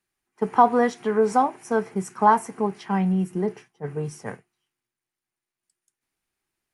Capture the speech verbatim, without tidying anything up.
to publish the results of his classical Chinese literature research.